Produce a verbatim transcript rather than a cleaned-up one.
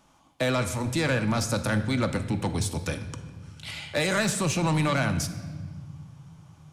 E la frontiera è rimasta tranquilla per tutto questo tempo. E il resto sono minoranze.